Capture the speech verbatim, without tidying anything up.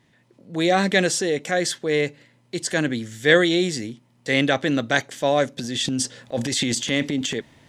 we are going to see a case where it's going to be very easy to end up in the back five positions of this year's championship.